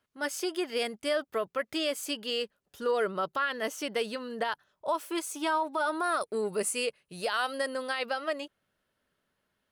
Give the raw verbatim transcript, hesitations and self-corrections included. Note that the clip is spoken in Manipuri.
ꯃꯁꯤꯒꯤ ꯔꯦꯟꯇꯦꯜ ꯄ꯭ꯔꯣꯄꯔꯇꯤ ꯑꯁꯤꯒꯤ ꯐ꯭ꯂꯣꯔ ꯃꯄꯥꯟ ꯑꯁꯤꯗ ꯌꯨꯝꯗ ꯑꯣꯐꯤꯁ ꯌꯥꯎꯕ ꯑꯃ ꯎꯕꯁꯤ ꯌꯥꯝꯅ ꯅꯨꯡꯉꯥꯏꯕ ꯑꯃꯅꯤ ꯫